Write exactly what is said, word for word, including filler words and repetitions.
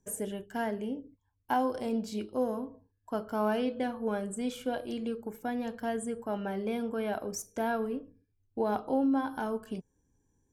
serikali au N G O kwa kawaida huanzishwa ili kufanya kazi kwa malengo ya ustawi wa umma au kijamii.